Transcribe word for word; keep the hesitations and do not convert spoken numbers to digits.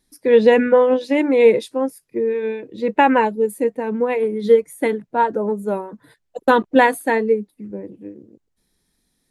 ce que j'aime manger, mais je pense que j'ai pas ma recette à moi et j'excelle pas dans un, dans un plat salé, tu vois. je-